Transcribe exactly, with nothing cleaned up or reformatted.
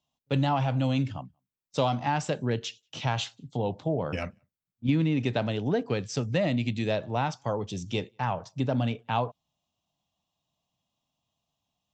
but now I have no income. So I'm asset rich, cash flow poor. Yep. You need to get that money liquid. So then you can do that last part, which is get out, get that money out